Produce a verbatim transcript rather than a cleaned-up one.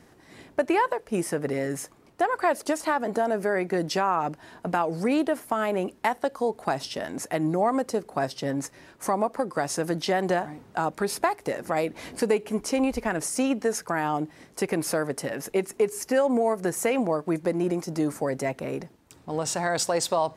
But the other piece of it is, Democrats just haven't done a very good job about redefining ethical questions and normative questions from a progressive agenda right. uh, perspective, right? So they continue to kind of cede this ground to conservatives. It's, it's still more of the same work we've been needing to do for a decade. Melissa Harris-Lacewell.